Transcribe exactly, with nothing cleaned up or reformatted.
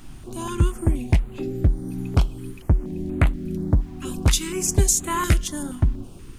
out of reach. I'll chase nostalgia